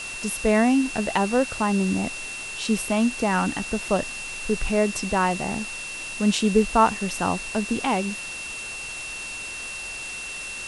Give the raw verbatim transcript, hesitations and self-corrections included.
Despairing of ever climbing it, she sank down at the foot, prepared to die there, when she bethought herself of the egg.